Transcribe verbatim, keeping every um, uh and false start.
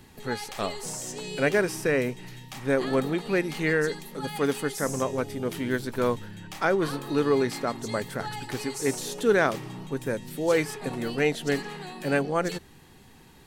Press Up. And I gotta say that when we played it here for the first time on Alt Latino a few years ago, I was literally stopped in my tracks because it, it stood out with that voice and the arrangement, and I wanted to